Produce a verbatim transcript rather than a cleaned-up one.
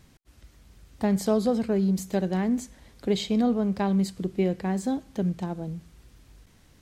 Tan sols els raïms tardans, creixent al bancal més proper a casa, temptaven.